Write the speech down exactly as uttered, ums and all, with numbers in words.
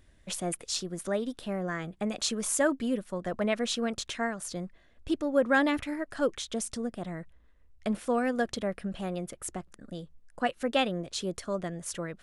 says that she was Lady Caroline and that she was so beautiful that whenever she went to Charleston, people would run after her coach just to look at her. And Flora looked at her companions expectantly, quite forgetting that she had told them the story before.